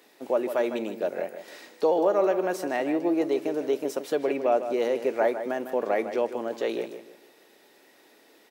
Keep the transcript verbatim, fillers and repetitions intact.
Qualify भी नहीं कर रहा है। तो ओवरऑल अगर मैं सिनेरियो को ये देखें तो देखें सबसे बड़ी बात यह है कि right man for right job होना चाहिए।